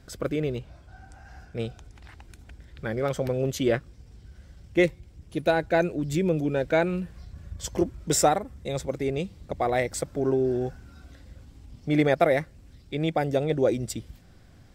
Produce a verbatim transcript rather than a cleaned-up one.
seperti ini nih. Nih. Nah, ini langsung mengunci ya. Oke, kita akan uji menggunakan skrup besar yang seperti ini, kepala hex sepuluh milimeter ya. Ini panjangnya dua inci.